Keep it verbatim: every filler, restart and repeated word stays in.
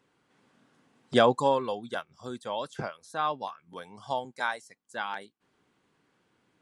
有個老人去左長沙灣永康街食齋